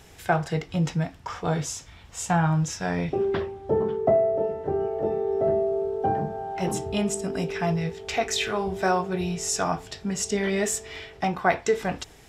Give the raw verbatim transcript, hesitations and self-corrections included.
felted, intimate, close sound. So it's instantly kind of textural, velvety, soft, mysterious, and quite different.